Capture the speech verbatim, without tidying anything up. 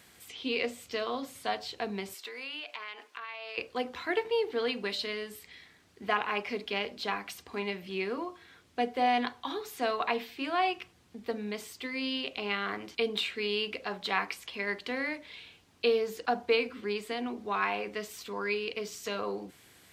He is still such a mystery, and I, like, part of me really wishes that I could get Jack's point of view, but then also I feel like the mystery and intrigue of Jack's character is a big reason why this story is so